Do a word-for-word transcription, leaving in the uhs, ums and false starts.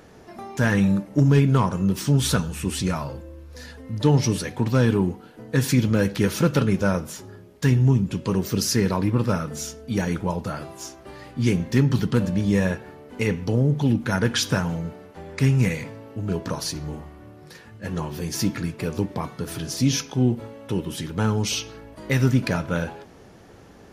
tem uma enorme função social. Dom José Cordeiro afirma que a fraternidade tem muito para oferecer à liberdade e à igualdade. E em tempo de pandemia é bom colocar a questão: quem é o meu próximo? A nova encíclica do Papa Francisco, Todos Irmãos, é dedicada